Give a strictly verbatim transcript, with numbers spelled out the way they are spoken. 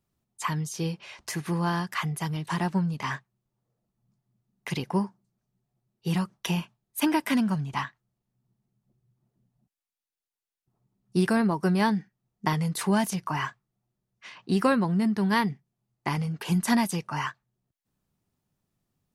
잠시 두부와 간장을 바라봅니다. 그리고 이렇게 생각하는 겁니다. 이걸 먹으면 나는 좋아질 거야. 이걸 먹는 동안 나는 괜찮아질 거야.